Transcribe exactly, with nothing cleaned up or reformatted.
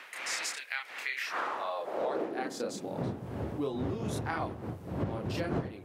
consistent application of market access laws will lose out on generating